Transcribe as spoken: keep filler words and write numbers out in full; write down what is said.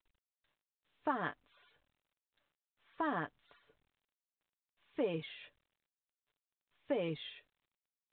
fats, fats, fish, fish.